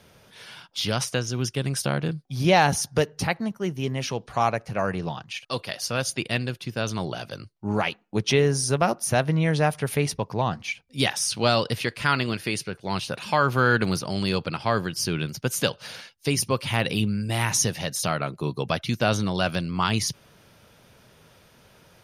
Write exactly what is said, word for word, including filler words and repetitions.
just as it was getting started? Yes, but technically the initial product had already launched. Okay, so that's the end of two thousand eleven. Right, which is about seven years after Facebook launched. Yes, well, if you're counting when Facebook launched at Harvard and was only open to Harvard students, but still, Facebook had a massive head start on Google. By two thousand eleven, MySpace